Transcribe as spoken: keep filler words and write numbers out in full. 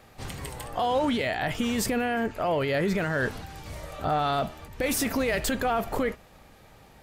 Oh yeah, he's gonna, oh yeah, he's gonna hurt. Uh, basically I took off quick